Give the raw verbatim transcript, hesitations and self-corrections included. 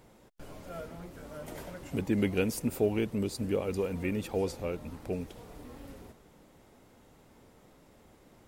Mit den begrenzten Vorräten müssen wir also ein wenig haushalten. Punkt.